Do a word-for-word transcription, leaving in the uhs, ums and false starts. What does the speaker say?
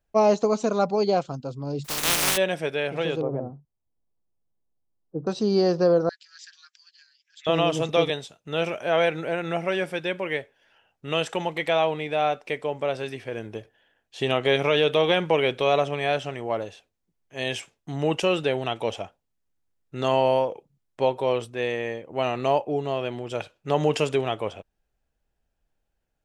Ah, esto va a ser la polla, fantasma de historia. N F T, Esto rollo seguro que token. no. Esto sí es de verdad que va a ser la polla. Y no es No, como no, un son N F T. tokens. No es, a ver, no es rollo F T porque no es como que cada unidad que compras es diferente, sino que es rollo token porque todas las unidades son iguales. Es muchos de una cosa, no pocos de, bueno, no uno de muchas, no muchos de una cosa.